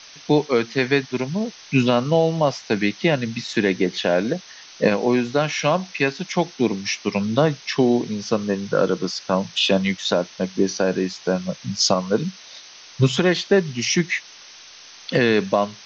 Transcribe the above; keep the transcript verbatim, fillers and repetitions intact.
Bu ÖTV durumu düzenli olmaz tabii ki. Yani bir süre geçerli. E, o yüzden şu an piyasa çok durmuş durumda. Çoğu insanın elinde arabası kalmış. Yani yükseltmek vesaire isteyen insanların. Bu süreçte düşük e, band